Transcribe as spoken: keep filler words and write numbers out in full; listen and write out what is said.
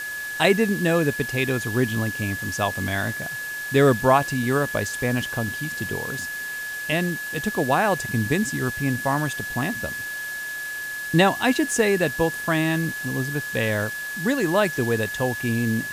I didn't know that potatoes originally came from South America. They were brought to Europe by Spanish conquistadors, and it took a while to convince European farmers to plant them. Now, I should say that both Fran and Elizabeth Bear really liked the way that Tolkien